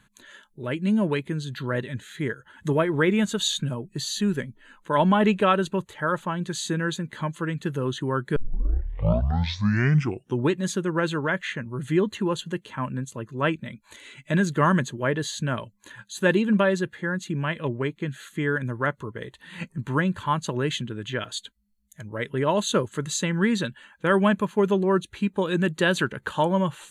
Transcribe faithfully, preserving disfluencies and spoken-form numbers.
Lightning awakens dread and fear. The white radiance of snow is soothing, for Almighty God is both terrifying to sinners and comforting to those who are good. What is the angel? The witness of the resurrection, revealed to us with a countenance like lightning, and his garments white as snow, so that even by his appearance he might awaken fear in the reprobate, and bring consolation to the just. And rightly also, for the same reason, there went before the Lord's people in the desert a column of